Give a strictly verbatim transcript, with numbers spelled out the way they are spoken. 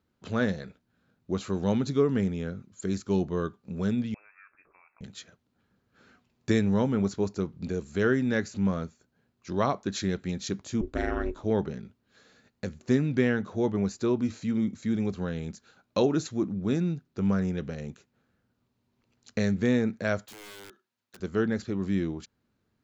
plan was for Roman to go to Mania, face Goldberg, win the championship. Then Roman was supposed to, the very next month, drop the championship to Baron Corbin. And then Baron Corbin would still be feud, feuding with Reigns. Otis would win the Money in the Bank. And then after the very next pay-per-view,